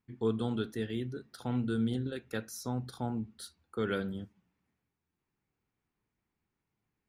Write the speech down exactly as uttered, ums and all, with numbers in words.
Rue Odon de Terride, trente-deux mille quatre cent trente Cologne